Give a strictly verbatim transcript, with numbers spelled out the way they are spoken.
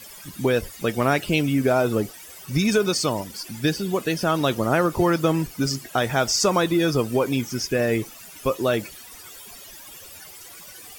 with, like, when I came to you guys, like, these are the songs. This is what they sound like when I recorded them. This is, I have some ideas of what needs to stay, but, like,